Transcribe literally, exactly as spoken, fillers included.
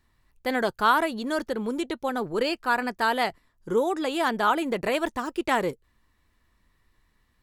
தன்னோட காரை இன்னொருத்தர் முந்திட்டுப் போன ஒரே காரணத்தால ரோட்லயே அந்த ஆள இந்த டிரைவர் தாக்கிட்டாரு.